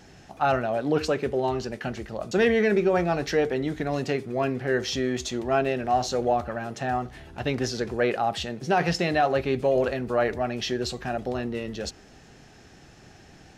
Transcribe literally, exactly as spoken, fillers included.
I don't know, it looks like it belongs in a country club. So maybe you're gonna be going on a trip and you can only take one pair of shoes to run in and also walk around town. I think this is a great option. It's not gonna stand out like a bold and bright running shoe. This will kind of blend in just